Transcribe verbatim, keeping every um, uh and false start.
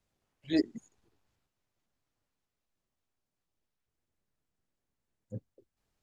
Bir-